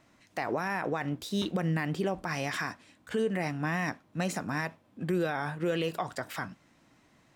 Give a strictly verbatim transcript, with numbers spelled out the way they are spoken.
แต่ว่าวันที่วันนั้นที่เราไปอะค่ะคลื่นแรงมากไม่สามารถเรือเรือเล็กออกจากฝั่ง